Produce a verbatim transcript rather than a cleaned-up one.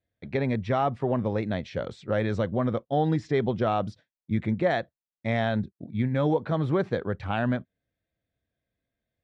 getting a job for one of the late night shows, right, is like one of the only stable jobs you can get. And you know what comes with it, retirement